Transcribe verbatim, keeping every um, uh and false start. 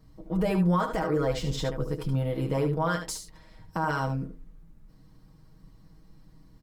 they want that relationship with the community. They want, um,